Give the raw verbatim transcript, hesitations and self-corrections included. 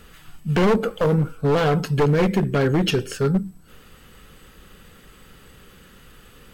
Built on land donated by Richardson.